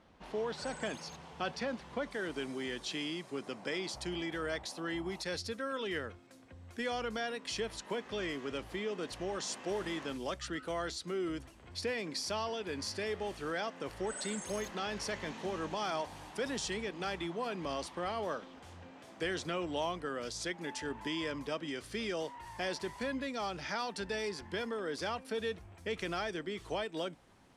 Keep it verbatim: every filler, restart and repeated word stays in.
Four seconds, a tenth quicker than we achieved with the base two liter X three we tested earlier. The automatic shifts quickly with a feel that's more sporty than luxury cars smooth, staying solid and stable throughout the fourteen point nine second quarter mile, finishing at ninety-one miles per hour. There's no longer a signature B M W feel, as depending on how today's Bimmer is outfitted, it can either be quite luxurious